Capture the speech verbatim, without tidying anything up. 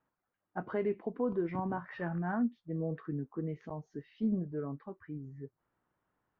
Après les propos de Jean-Marc Germain qui démontrent une connaissance fine de l'entreprise.